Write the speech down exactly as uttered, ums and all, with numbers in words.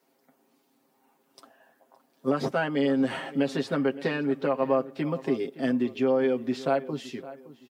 Last time in message number ten, we talked about Timothy and the joy of discipleship.